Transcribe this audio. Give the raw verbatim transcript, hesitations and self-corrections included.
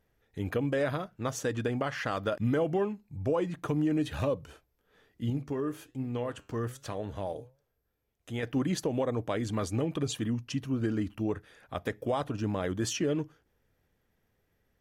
Em Canberra, na sede da embaixada Melbourne Boyd Community Hub, e em Perth, em North Perth Town Hall. Quem é turista ou mora no país, mas não transferiu o título de eleitor até quatro de maio deste ano,